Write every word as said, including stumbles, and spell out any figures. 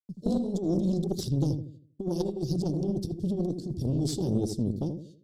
그럼 이제 우리 길대로 간다. 뭐 만약에 하지 않으면 대표적으로 그 백모 씨 아니겠습니까?